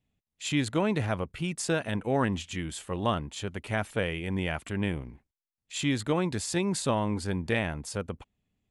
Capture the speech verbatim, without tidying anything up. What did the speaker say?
She is going to have a pizza and orange juice for lunch at the cafe in the afternoon. She is going to sing songs and dance at the